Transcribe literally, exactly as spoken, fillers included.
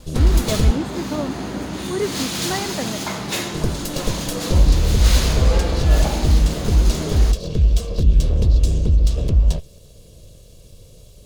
ഈ ജപ്പനീസ് വിഭവം ഒരു വിസ്മയം തന്നെ.